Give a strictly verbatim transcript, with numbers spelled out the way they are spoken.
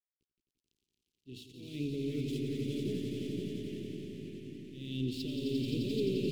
destroying the works of the devil. And so